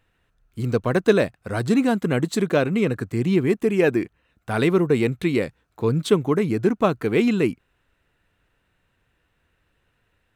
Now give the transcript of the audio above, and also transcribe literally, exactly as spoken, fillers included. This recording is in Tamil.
இந்த படத்துல ரஜினிகாந்த் நடிச்சிருக்காருன்னு எனக்கு தெரியவே தெரியாது. தலைவரோட என்ட்ரிய கொஞ்சம் கூட எதிர்பாக்கவே இல்லை.